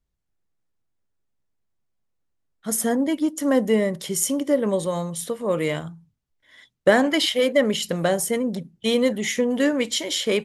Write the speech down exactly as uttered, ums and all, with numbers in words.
Ha sen de gitmedin. Kesin gidelim o zaman Mustafa oraya. Ben de şey demiştim. Ben senin gittiğini düşündüğüm için şey